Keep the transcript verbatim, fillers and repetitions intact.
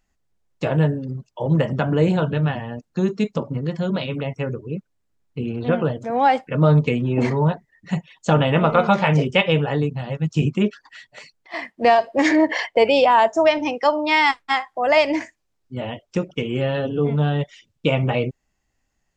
trở nên ổn định tâm lý hơn để mà cứ tiếp tục những cái thứ mà em đang theo đuổi. Thì Ừ, rất là đúng rồi. cảm ơn chị nhiều luôn á. Sau này nếu Ừ, mà có ừ. khó khăn gì chắc em lại liên hệ với chị tiếp. Được. Thế thì à, chúc em thành công nha, cố lên. Dạ chúc chị ờ, luôn ờ, tràn đầy